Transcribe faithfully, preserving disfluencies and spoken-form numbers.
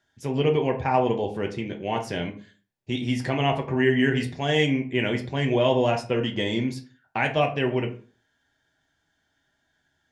it's a little bit more palatable for a team that wants him. He, he's coming off a career year. He's playing, you know, he's playing well the last thirty games. I thought there would have